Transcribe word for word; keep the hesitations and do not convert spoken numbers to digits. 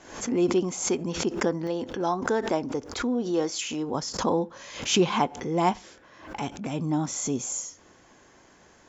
living significantly longer than the two years she was told she had left at diagnosis.